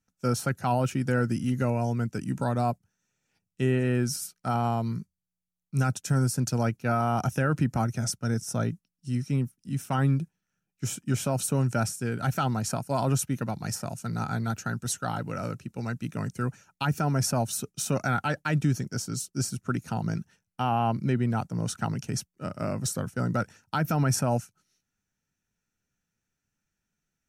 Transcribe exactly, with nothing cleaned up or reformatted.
the psychology there, the ego element that you brought up is, um, not to turn this into like uh, a therapy podcast, but it's like you can, you find your, yourself so invested. I found myself, well, I'll just speak about myself and not, I'm not trying to prescribe what other people might be going through. I found myself so, so and I, I do think this is, this is pretty common. Um, maybe not the most common case uh, of a starter feeling, but I found myself